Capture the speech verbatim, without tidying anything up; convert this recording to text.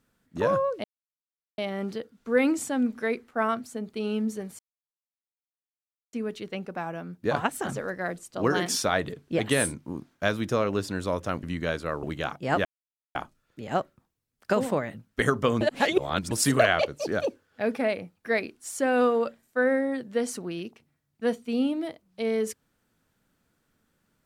Yeah. And bring some great prompts and themes and see what you think about them. Yeah. Awesome. As it regards to We're Lent. excited. Yes. Again, as we tell our listeners all the time, if you guys are what we got. Yep. Yeah. Yep. Go cool. for it. Bare bones. We'll see what happens. Yeah. Okay, great. So for this week, the theme is